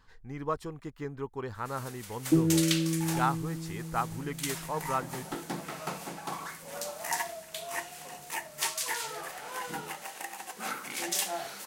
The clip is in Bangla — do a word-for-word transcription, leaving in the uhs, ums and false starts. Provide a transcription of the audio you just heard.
নির্বাচনকে কেন্দ্র করে হানাহানি বন্ধ হোক, যা হয়েছে তা ভুলে গিয়ে সব রাজনৈতিক